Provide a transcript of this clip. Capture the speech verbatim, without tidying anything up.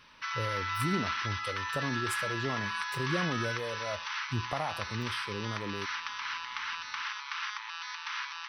eh, vino appunto all'interno di questa regione. Crediamo di aver imparato a conoscere una delle